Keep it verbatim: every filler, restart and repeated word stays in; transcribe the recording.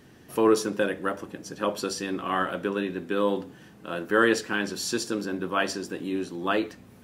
photosynthetic replicants. It helps us in our ability to build uh, various kinds of systems and devices that use light